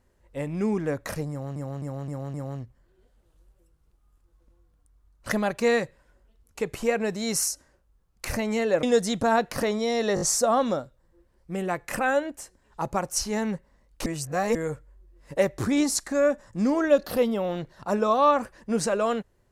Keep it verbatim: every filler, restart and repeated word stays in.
Et nous le craignons. Remarquez que Pierre ne dit craignez les... Il ne dit pas craignez les hommes, mais la crainte appartient à Dieu. Et puisque nous le craignons, alors nous allons